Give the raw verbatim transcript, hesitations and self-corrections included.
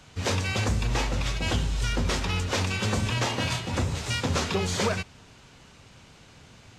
Don't sweat.